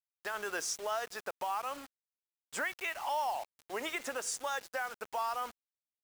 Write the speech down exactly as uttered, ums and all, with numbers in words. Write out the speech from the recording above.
down to the sludge at the bottom, drink it all. When you get to the sludge down at the bottom,